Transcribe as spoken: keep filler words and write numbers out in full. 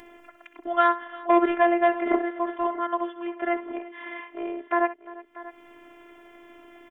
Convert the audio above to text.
Unha obriga legal que se reforzou no ano dos mil trece eh, para, para, para